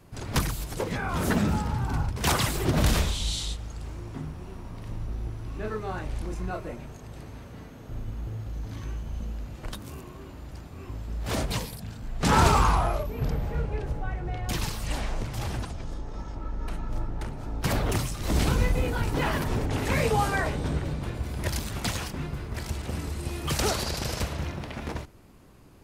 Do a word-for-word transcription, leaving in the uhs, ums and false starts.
Never mind, it was nothing.